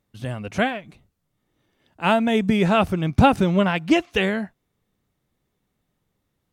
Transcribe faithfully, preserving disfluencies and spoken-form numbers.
down the track. I may be huffing and puffing when I get there,